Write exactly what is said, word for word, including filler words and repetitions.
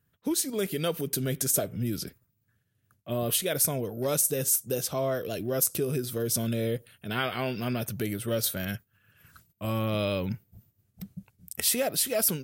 Who's she linking up with to make this type of music? Uh, she got a song with Russ that's that's hard. Like Russ killed his verse on there, and I, I don't, I'm not the biggest Russ fan. Um, she got she got some